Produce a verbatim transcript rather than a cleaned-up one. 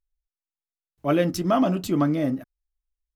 Olentimama notiyo mang'eny